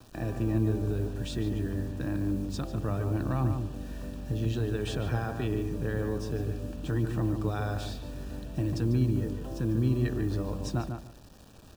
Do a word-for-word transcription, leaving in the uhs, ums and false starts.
At the end of the procedure, then something probably went wrong. Because usually they're so happy, they're able to drink from a glass, and it's immediate. It's an immediate result. It's not